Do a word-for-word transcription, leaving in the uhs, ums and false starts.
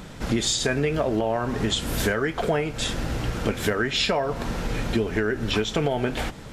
The ascending alarm is very quaint, but very sharp. You'll hear it in just a moment.